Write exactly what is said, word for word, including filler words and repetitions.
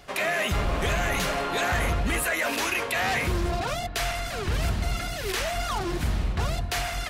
ஏய் ஏய் ஏய் மிசைய முறுக்கே